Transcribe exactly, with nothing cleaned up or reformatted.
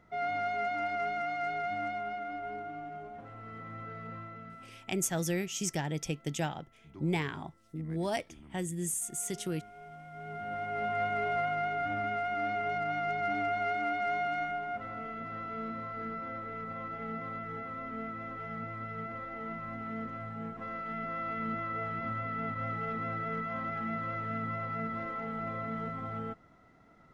And tells her she's got to take the job. Now, what has this situation...